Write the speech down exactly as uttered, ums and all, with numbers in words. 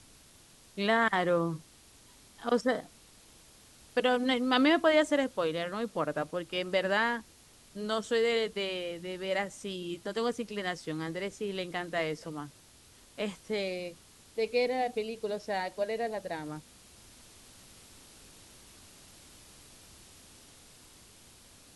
Claro. O sea, pero no- a mí me podía hacer spoiler, no importa, porque en verdad no soy de, de, de ver así, no tengo esa inclinación. A Andrés sí le encanta eso más. Este, ¿de qué era la película? O sea, ¿cuál era la trama?